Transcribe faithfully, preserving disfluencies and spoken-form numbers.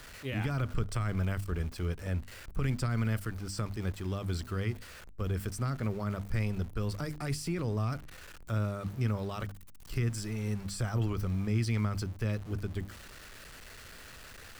Yeah. You got to put time and effort into it, and putting time and effort into something that you love is great. But if it's not going to wind up paying the bills, I, I see it a lot. Uh, you know, a lot of kids in saddled with amazing amounts of debt with the. De-